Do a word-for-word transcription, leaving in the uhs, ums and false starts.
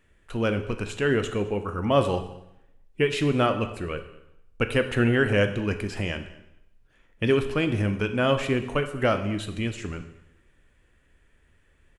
Culloden put the stereoscope over her muzzle, yet she would not look through it, but kept turning her head to lick his hand. And it was plain to him that now she had quite forgotten the use of the instrument.